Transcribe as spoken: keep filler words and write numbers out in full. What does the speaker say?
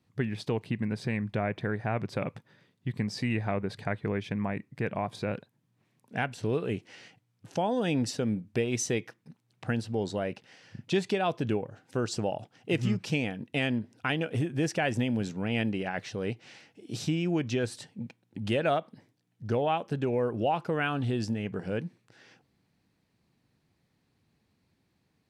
but you're still keeping the same dietary habits up, you can see how this calculation might get offset. Absolutely. Following some basic principles like just get out the door, first of all, if mm-hmm. you can. And I know this guy's name was Randy, actually. He would just get up, go out the door, walk around his neighborhood,